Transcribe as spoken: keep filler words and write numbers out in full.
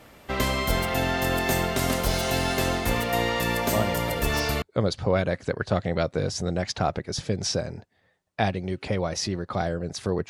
Funny, but it's almost poetic that we're talking about this, and the next topic is FinCEN adding new K Y C requirements for withdrawal